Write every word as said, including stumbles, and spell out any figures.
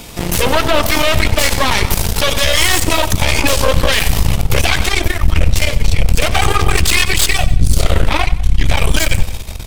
So we're going to do everything right. So there is no pain or regret. Because I came here to win a championship. Does everybody want to win a championship? Sir. Right? You got to live it.